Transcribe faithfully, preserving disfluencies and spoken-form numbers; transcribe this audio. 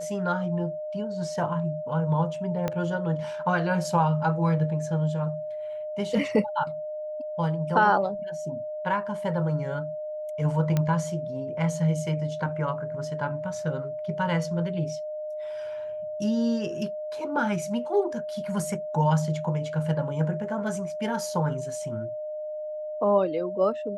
assim, ai, meu Deus do céu. Ai, olha, uma ótima ideia para hoje à noite. Olha, olha só, a gorda pensando já. Deixa eu te falar. Olha, então vamos Fala. fazer assim. Para café da manhã, eu vou tentar seguir essa receita de tapioca que você tá me passando, que parece uma delícia. E, e que mais? Me conta o que que você gosta de comer de café da manhã para pegar umas inspirações, assim. Olha, eu gosto